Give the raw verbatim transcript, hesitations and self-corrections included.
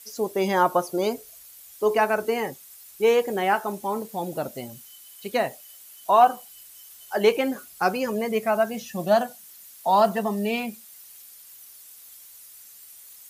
होते हैं आपस में तो क्या करते हैं, ये एक नया कंपाउंड फॉर्म करते हैं, ठीक है। और लेकिन अभी हमने देखा था कि शुगर और जब हमने